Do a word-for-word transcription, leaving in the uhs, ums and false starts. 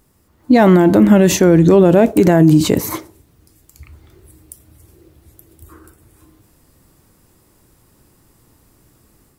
yanlardan haraşo örgü olarak ilerleyeceğiz.